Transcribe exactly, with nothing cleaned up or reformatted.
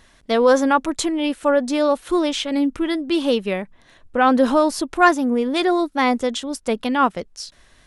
There was an opportunity for a deal of foolish and imprudent behavior, but on the whole surprisingly little advantage was taken of it.